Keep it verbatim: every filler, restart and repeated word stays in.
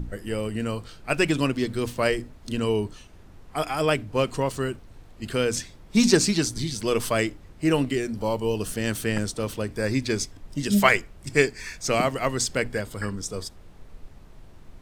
Right, yo, you know, I think it's going to be a good fight. You know, I, I like Bud Crawford because he just he just he just let a fight. He don't get involved with all the fanfare and stuff like that. He just he just fight. So I, I respect that for him and stuff.